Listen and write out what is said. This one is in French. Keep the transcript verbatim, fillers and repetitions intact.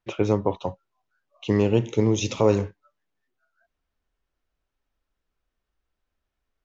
très important, qui mérite que nous y travaillions.